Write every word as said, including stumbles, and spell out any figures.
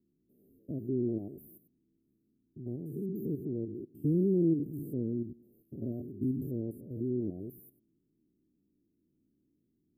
of your life. Now, he is genuinely concerned about the details of your life.